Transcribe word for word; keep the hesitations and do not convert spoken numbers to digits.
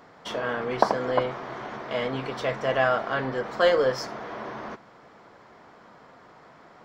uh, recently, and you can check that out on the playlist